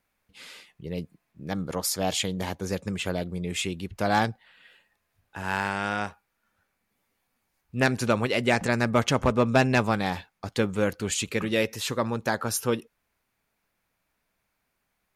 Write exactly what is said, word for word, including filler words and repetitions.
ugye egy nem rossz verseny, de hát azért nem is a legminőségibb talán. Uh, nem tudom, hogy egyáltalán ebben a csapatban benne van-e a több Virtus siker. Ugye itt sokan mondták azt, hogy